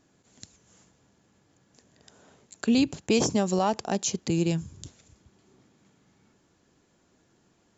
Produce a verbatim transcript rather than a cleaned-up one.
клип песня влад а четыре